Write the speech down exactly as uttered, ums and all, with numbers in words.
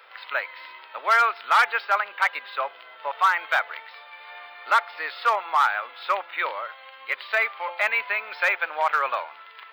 Flakes, the world's largest selling package soap for fine fabrics. Lux is so mild, so pure, it's safe for anything safe in water alone.